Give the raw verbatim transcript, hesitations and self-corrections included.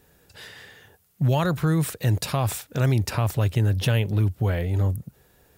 Waterproof and tough, and I mean tough like in a giant loop way, you know.